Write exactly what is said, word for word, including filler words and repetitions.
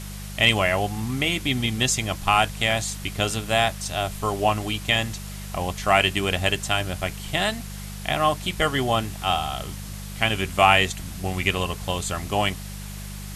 Anyway, I will maybe be missing a podcast because of that uh, for one weekend. I will try to do it ahead of time if I can, and I'll keep everyone uh, kind of advised when we get a little closer. I'm going